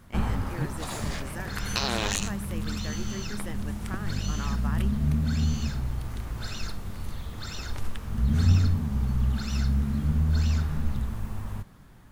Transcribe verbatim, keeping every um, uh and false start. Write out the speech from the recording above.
And irresistible desserts by saving thirty-three percent with Prime on all body.